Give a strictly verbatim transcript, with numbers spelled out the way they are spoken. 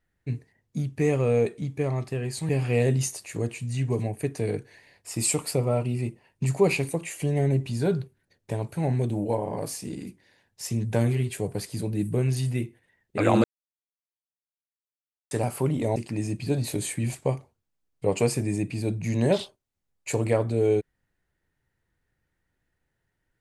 Mm. Hyper, euh, hyper intéressant, hyper réaliste, tu vois. Tu te dis, ouais, mais en fait, euh, c'est sûr que ça va arriver. Du coup, à chaque fois que tu finis un épisode, t'es un peu en mode, waouh, c'est, c'est une dinguerie, tu vois, parce qu'ils ont des bonnes idées. Alors, en Et mode- c'est la folie. Et en fait, les épisodes, ils se suivent pas. Genre, tu vois, c'est des épisodes d'une heure. Tu regardes, euh,